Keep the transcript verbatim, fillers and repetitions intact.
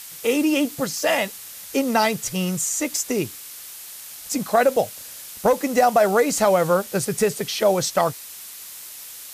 eighty-eight percent in nineteen sixty. It's incredible. Broken down by race, however, the statistics show a stark